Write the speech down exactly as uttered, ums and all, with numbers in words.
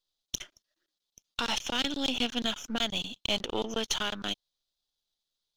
I finally have enough money and all the time I